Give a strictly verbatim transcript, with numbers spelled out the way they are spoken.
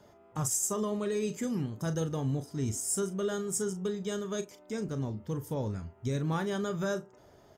Assalomu alaykum qadrdon muxlis. Siz bilan siz bilgan va kutgan kanal Turfa Olam. Germaniyani va